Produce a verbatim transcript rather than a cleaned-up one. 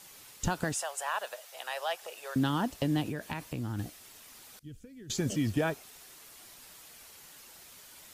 talk ourselves out of it. And I like that you're not and that you're acting on it. You figure since he's got